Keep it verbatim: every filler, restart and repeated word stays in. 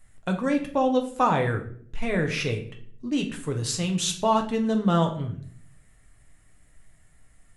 A great ball of fire, pear-shaped, leaped for the same spot in the mountain.